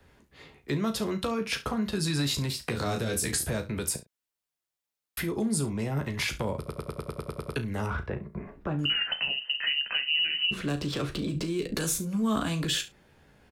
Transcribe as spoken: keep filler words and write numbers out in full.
In Mathe und Deutsch konnte sie sich nicht gerade als Experten bezeichnen. Für umso mehr in Sport, im Nachdenken. Beim hatte ich auf die Idee, dass nur ein Gest